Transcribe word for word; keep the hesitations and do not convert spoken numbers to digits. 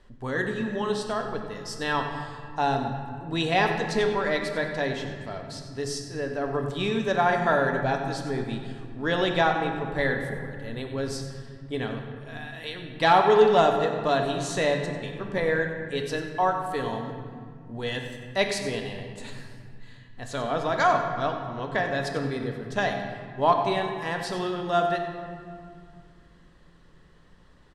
Where do you want to start with this? Now, um, we have to temper expectation, folks. This the, the review that I heard about this movie really got me prepared for it, and it was, you know, uh, it, God really loved it, but he said to be prepared. It's an art film with X-Men in it. And so I was like, oh, well, okay, that's going to be a different take. Walked in, absolutely loved it.